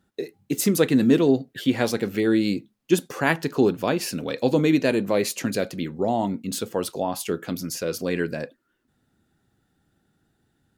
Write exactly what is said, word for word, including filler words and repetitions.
it, it seems like in the middle, he has like a very just practical advice in a way. Although maybe that advice turns out to be wrong insofar as Gloucester comes and says later that